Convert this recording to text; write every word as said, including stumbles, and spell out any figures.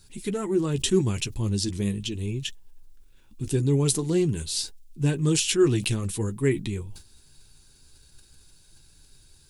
He could not rely too much upon his advantage in age. But then there was the lameness. That must surely count for a great deal.